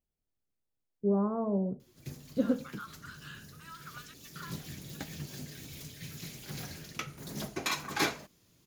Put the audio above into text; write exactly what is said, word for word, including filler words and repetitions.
哇哦，